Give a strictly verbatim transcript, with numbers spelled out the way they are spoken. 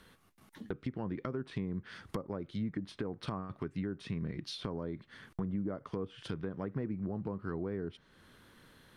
the people on the other team, but like you could still talk with your teammates. So like when you got closer to them, like maybe one bunker away or